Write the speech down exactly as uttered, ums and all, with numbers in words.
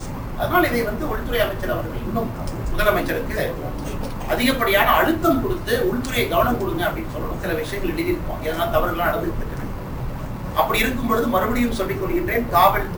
அதனால் இதை வந்து உள்துறை அமைச்சர் அவர்கள் இன்னும் முதலமைச்சருக்கு அதிகப்படியான அழுத்தம் கொடுத்து உள்துறையை கவனம் கொடுங்க அப்படின்னு சொல்லணும். சில விஷயங்கள் எழுதியிருப்போம், ஏன்னா தவறுலாம் நடந்துட்டு இருக்கு. அப்படி இருக்கும் பொழுது மறுபடியும் சொல்லிக் கொள்கின்றேன், காவல்